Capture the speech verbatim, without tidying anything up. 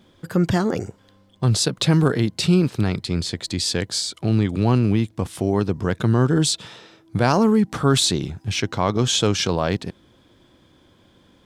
compelling. On September eighteenth, nineteen sixty-six, only one week before the Bricca murders, Valerie Percy, a Chicago socialite